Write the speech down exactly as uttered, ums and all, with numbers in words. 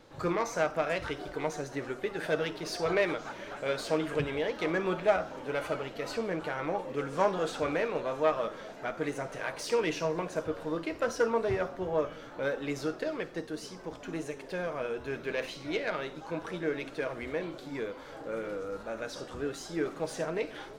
commence à apparaître et qui commence à se développer, de fabriquer soi-même euh, son livre numérique, et même au-delà de la fabrication, même carrément de le vendre soi-même. On va voir euh, un peu les interactions, les changements que ça peut provoquer, pas seulement d'ailleurs pour euh, les auteurs, mais peut-être aussi pour tous les acteurs euh, de, de la filière, y compris le lecteur lui-même qui euh, euh, bah, va se retrouver aussi euh, concerné.